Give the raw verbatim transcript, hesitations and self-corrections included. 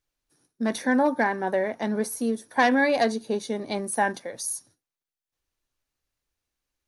maternal grandmother and received primary education in Sandhurst.